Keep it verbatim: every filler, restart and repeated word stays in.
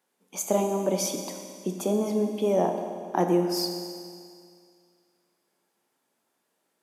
Extraño hombrecito, y tienes mi piedad. Adiós.